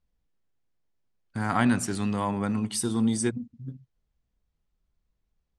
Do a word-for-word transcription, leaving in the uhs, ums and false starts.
Ha, aynen sezon devamı. Ben on iki sezonu izledim.